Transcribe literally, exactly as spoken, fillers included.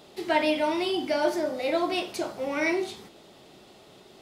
but it only goes a little bit to orange.